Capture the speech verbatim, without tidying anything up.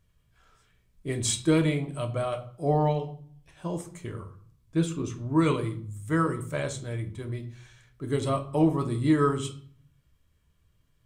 in studying about oral health care. This was really very fascinating to me because I, over the years,